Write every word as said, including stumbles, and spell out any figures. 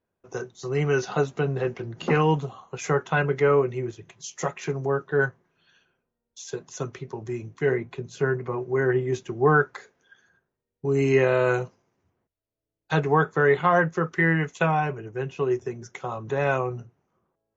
that Zalima's husband had been killed a short time ago, and he was a construction worker. Some people being very concerned about where he used to work. We uh, had to work very hard for a period of time, and eventually things calmed down.